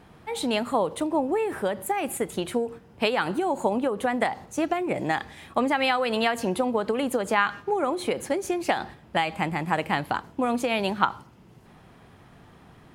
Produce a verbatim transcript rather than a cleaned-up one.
三十年后，中共为何再次提出培养又红又专的接班人呢？我们下面要为您邀请中国独立作家慕容雪村先生来谈谈他的看法。慕容先生您好。